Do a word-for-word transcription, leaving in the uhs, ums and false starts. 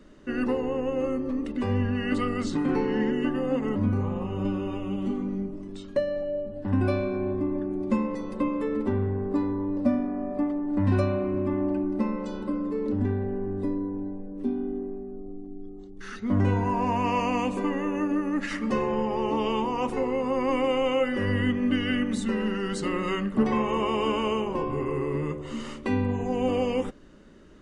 Niemand dieses Wiegenland. Schlafe, schlafe in dem süßen Grabe.